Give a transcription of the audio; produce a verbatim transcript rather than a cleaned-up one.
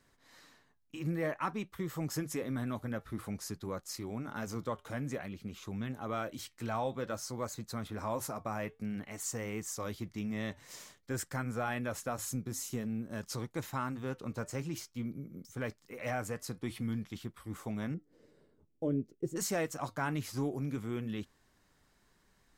In der Abi-Prüfung sind Sie ja immerhin noch in der Prüfungssituation, also dort können Sie eigentlich nicht schummeln, aber ich glaube, dass sowas wie zum Beispiel Hausarbeiten, Essays, solche Dinge, das kann sein, dass das ein bisschen äh, zurückgefahren wird und tatsächlich die vielleicht eher ersetzt wird durch mündliche Prüfungen. Und es ist ja jetzt auch gar nicht so ungewöhnlich.